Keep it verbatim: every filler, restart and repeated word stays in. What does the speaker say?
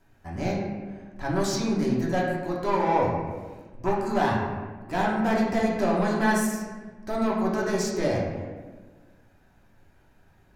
ね、楽しんでいただくことを僕は頑張りたいと思いますとのことでして、